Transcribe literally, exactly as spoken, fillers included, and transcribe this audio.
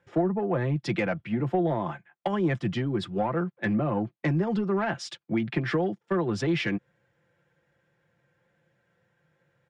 affordable way to get a beautiful lawn. All you have to do is water and mow, and they'll do the rest. Weed control, fertilization,